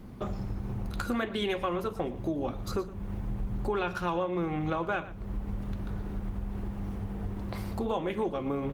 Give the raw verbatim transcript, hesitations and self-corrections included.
คือมันดีในความรู้สึกของกูอ่ะคือกูรักเขาอะมึงแล้วแบบกูบอกไม่ถูกอะมึง